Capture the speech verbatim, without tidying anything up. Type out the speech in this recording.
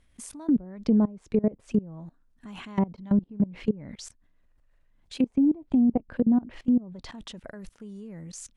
Slumbered in my spirit seal, I had no human fears. She seemed a thing that could not feel the touch of earthly years.